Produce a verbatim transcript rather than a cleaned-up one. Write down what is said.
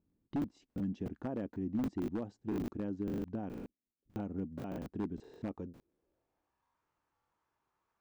Știți că încercarea credinței voastre lucrează răbdare, dar răbdarea trebuie să facă